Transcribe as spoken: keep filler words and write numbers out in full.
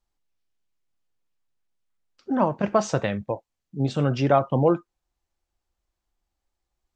No, per passatempo. Mi sono girato mol